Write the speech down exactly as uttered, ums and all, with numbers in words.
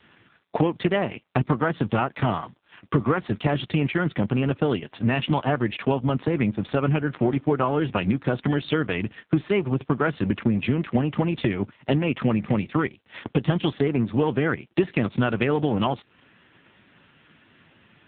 Quote today at Progressive dot com. Progressive Casualty Insurance Company and Affiliates. National average twelve-month savings of seven hundred forty-four dollars by new customers surveyed who saved with Progressive between June twenty twenty-two and May twenty twenty-three. Potential savings will vary. Discounts not available in all